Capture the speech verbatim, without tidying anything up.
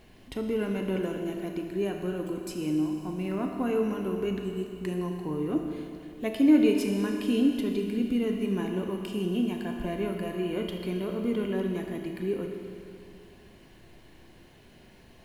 to biro medo lor nyaka digri aboro gotieno. Omiyo wakwayo mondo ubed gi gik geng'o koyo, lakini odiechieng' makiny to digri biro dhi malo okinyi nyaka prariyo gariyo to kendo obiro lor nyaka digri